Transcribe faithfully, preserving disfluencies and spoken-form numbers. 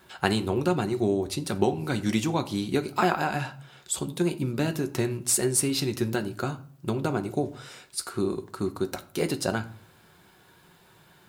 아니 농담 아니고 진짜 뭔가 유리조각이 여기 아야 아야 아야 손등에 인베드 된 센세이션이 든다니까. 농담 아니고 그 그 그 딱 깨졌잖아.